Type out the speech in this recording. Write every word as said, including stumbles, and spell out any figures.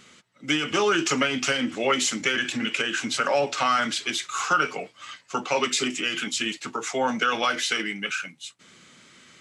The ability to maintain voice and data communications at all times is critical for public safety agencies to perform their life-saving missions.